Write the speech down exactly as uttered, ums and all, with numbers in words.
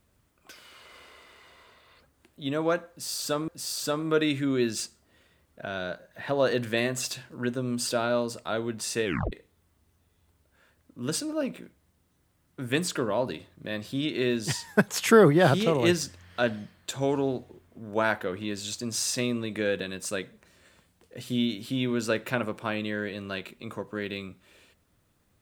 You know what? Some somebody who is uh, hella advanced rhythm styles, I would say, listen to like Vince Guaraldi. Man, he is. That's true. Yeah, he totally. is a total wacko. He is just insanely good, and it's like he he was like kind of a pioneer in like incorporating